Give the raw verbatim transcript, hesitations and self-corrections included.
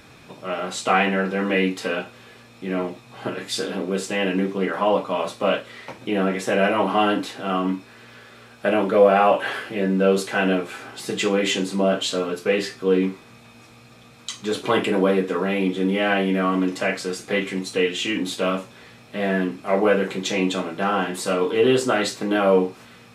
uh, Steiner. They're made to, you know, withstand a nuclear holocaust. But, you know, like I said, I don't hunt. Um, I don't go out in those kind of situations much. So it's basically just plinking away at the range. And yeah, you know, I'm in Texas, the patron state of shooting stuff, and our weather can change on a dime. So it is nice to know